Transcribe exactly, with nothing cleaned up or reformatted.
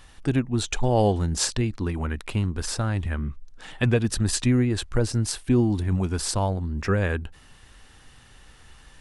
that it was tall and stately when it came beside him, and that its mysterious presence filled him with a solemn dread.